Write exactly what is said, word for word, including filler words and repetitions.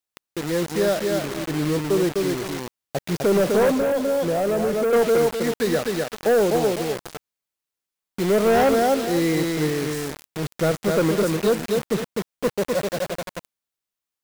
experiencia y experimento de que aquí se me asombra, me habla muy feo, pero ¿qué ya? Oh, no. Si no es real, real eh, pues buscar tratamientos.